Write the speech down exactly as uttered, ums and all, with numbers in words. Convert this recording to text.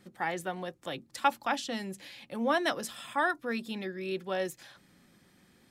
surprise them with like tough questions. And one that was heartbreaking to read was,